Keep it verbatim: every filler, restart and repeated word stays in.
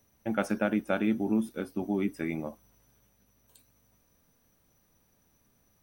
Kazetaritzari buruz ez dugu hitz egingo.